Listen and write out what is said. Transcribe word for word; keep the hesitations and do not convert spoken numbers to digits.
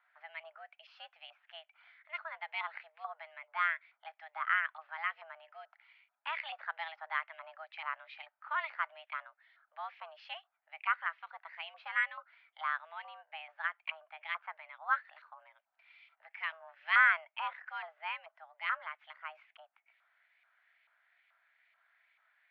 ומנהיגות אישית ועסקית. אנחנו נדבר על חיבור בין מדע לתודעה, הובלה ומנהיגות, איך להתחבר לתודעת המנהיגות שלנו, של כל אחד מאיתנו, באופן אישי, וכך להפוך את החיים שלנו להרמונים בעזרת האינטגרציה בין הרוח לחומר. וכמובן, איך כל זה מתורגם להצלחה עסקית.